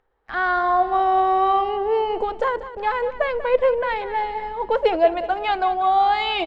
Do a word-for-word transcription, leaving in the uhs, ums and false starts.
เอามึงกูจัดงานแต่งไปถึงไหนแล้วกูเสียเงินไปตั้งเยอะนะเว้ย